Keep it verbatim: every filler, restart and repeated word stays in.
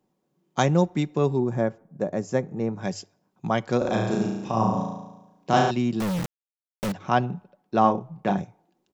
I know people who have the exact name as Michael Anthony Palmer Tan Lee Leng and Han Lao Da